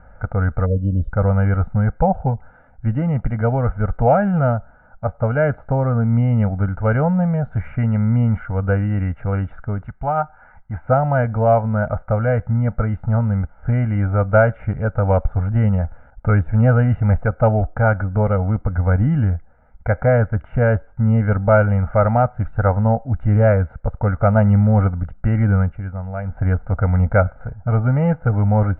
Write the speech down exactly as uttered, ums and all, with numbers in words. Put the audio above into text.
которые проводились в коронавирусную эпоху, ведение переговоров виртуально оставляет стороны менее удовлетворенными, с ощущением меньшего доверия и человеческого тепла, и самое главное, оставляет непроясненными цели и задачи этого обсуждения. То есть вне зависимости от того, как здорово вы поговорили, какая-то часть невербальной информации все равно утеряется, поскольку она не может быть передана через онлайн-средства коммуникации. Разумеется, вы можете